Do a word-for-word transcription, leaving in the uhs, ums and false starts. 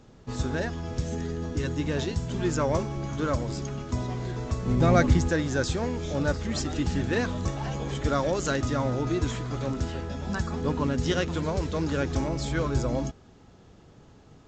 ce verre et à dégager tous les arômes de la rose. Dans la cristallisation, on n'a plus cet effet vert puisque la rose a été enrobée de sucre candi. Donc on a directement, on tombe directement sur les arômes.